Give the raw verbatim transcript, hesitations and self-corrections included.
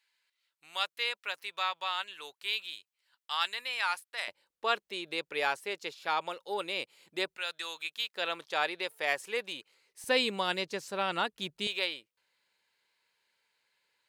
मते प्रतिभावान लोकें गी आह्‌नने आस्तै भर्ती दे प्रयासें च शामल होने दे प्रौद्योगिकी कर्मचारी दे फैसले दी स्हेई माह्‌नें च सराह्‌ना कीती गेई।